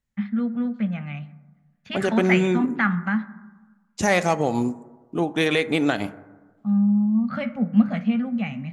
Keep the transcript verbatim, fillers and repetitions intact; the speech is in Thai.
อะลูกลูกเป็นยังไงที่เขามันจะเป็นใส่ส้มตำปะใช่ครับผมลูกเล็กๆนิดหน่อยอ๋อเคยปลูกมะเขือเทศลูกใหญ่ไหม